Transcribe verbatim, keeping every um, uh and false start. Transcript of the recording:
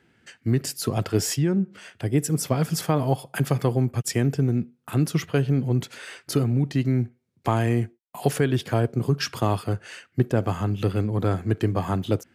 mit zu adressieren. Da geht es im Zweifelsfall auch einfach darum, Patientinnen anzusprechen und zu ermutigen, bei Auffälligkeiten Rücksprache mit der Behandlerin oder mit dem Behandler